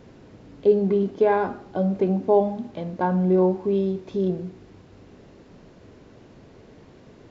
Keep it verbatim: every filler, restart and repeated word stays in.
Ng Bee Kia Ng Teng Fong and Tan Leo Wee Hin